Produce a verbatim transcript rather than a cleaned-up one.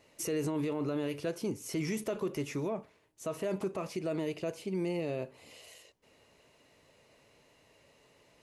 C'est les environs de l'Amérique latine. C'est juste à côté, tu vois. Ça fait un peu partie de l'Amérique latine, mais... euh,